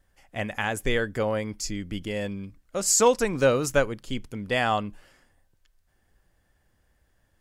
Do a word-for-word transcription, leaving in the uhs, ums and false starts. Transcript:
And as they are going to begin assaulting those that would keep them down,